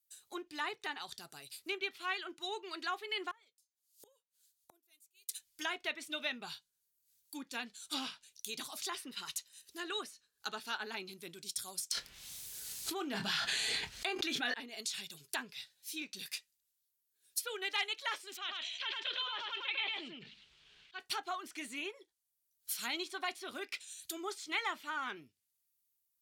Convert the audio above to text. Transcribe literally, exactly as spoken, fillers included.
Und bleib dann auch dabei. Nimm dir Pfeil und Bogen und lauf in den Wald. Und wenn's geht, bleib da bis November. Gut, dann oh, geh doch auf Klassenfahrt. Na los, aber fahr allein hin, wenn du dich traust. Wunderbar. Endlich mal eine Entscheidung. Danke. Viel Glück. Sune, deine Klassenfahrt. Hast du sowas von vergessen? Hat Papa uns gesehen? Fall nicht so weit zurück. Du musst schneller fahren.